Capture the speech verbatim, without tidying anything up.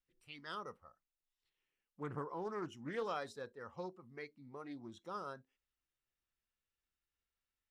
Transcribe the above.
came out of her. When her owners realized that their hope of making money was gone,